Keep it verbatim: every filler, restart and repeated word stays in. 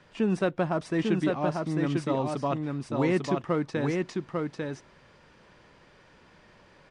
that perhaps they should be asking themselves about where to protest, where to protest.